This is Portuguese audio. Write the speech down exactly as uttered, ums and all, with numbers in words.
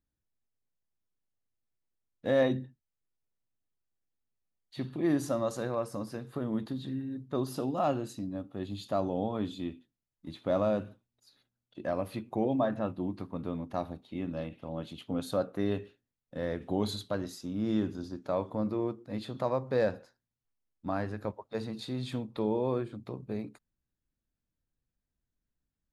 É, tipo isso, a nossa relação sempre foi muito de pelo celular, assim, né? Pra gente estar longe. E, tipo, ela, ela ficou mais adulta quando eu não estava aqui, né? Então a gente começou a ter é, gostos parecidos e tal quando a gente não estava perto. Mas acabou que a gente juntou, juntou bem.